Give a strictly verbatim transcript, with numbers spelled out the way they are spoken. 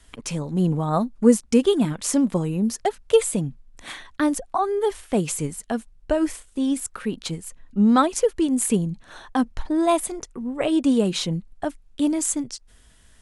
Till, meanwhile, was digging out some volumes of Gissing, and on the faces of both these creatures might have been seen a pleasant radiation of innocent